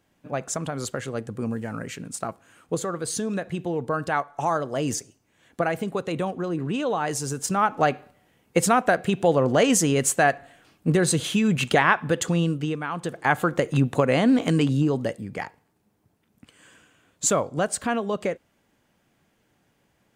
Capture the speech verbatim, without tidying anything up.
like sometimes especially like the boomer generation and stuff, will sort of assume that people who are burnt out are lazy. But I think what they don't really realize is it's not like, it's not that people are lazy. It's that there's a huge gap between the amount of effort that you put in and the yield that you get. So let's kind of look at